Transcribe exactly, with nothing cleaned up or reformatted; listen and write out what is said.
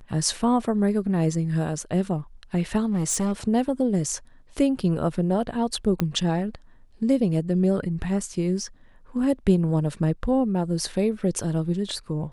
As far from recognizing her as ever, I found myself nevertheless thinking of a not outspoken child, living at the mill in past years, who had been one of my poor mother's favorites at our village school.